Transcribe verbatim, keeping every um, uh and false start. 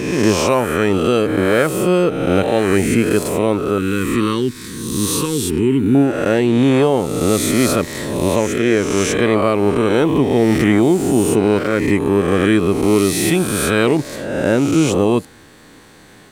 final Salzburgo em Lyon, na Suíça. Os austríacos carimbaram o apuramento com um triunfo sobre o Atlético de Madrid por cinco a zero antes da outra.